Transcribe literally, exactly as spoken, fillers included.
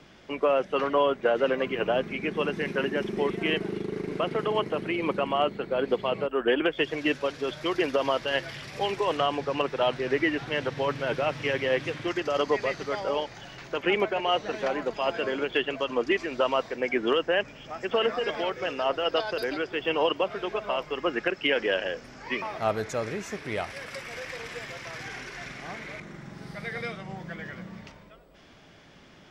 उनका सलोनो जायजा लेने की हिदायत की गई। इस वाले से इंटेलिजेंस फोर्स के बस अड्डों और तफरीही मकामात, सरकारी दफातर और रेलवे स्टेशन के पर जो सिक्योरिटी इंतजाम हैं उनको नामुकम्मल करार दे देगी, जिसमें रिपोर्ट में आगाह किया गया है कि सिक्योरिटी इदारों को बस अड्डों, तफरीही मकामात, सरकारी दफातर, रेलवे स्टेशन पर मजीद इंतजाम करने की जरूरत है। इस वाले से रिपोर्ट में नादरा दफ्तर, रेलवे स्टेशन और बस अड्डों का खास तौर पर जिक्र किया गया है। जी आबिद चौधरी, शुक्रिया।